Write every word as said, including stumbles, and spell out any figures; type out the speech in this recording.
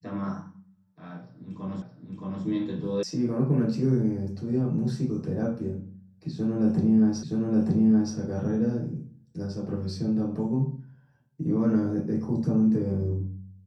llama a un cono- un conocimiento de todo Sí, conozco una chica que estudia musicoterapia, que yo no la tenía, yo no la tenía esa carrera, y esa profesión tampoco. Y bueno, es es justamente